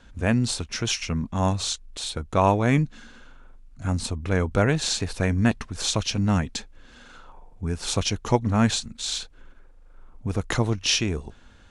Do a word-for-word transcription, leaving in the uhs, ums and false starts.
Then Sir Tristram asked Sir Gawaine and Sir Bleoberis if they met with such a knight, with such a cognizance, with a covered shield.